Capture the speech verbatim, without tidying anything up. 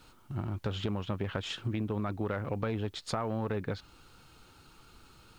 też gdzie można wjechać windą na górę, obejrzeć całą Rygę.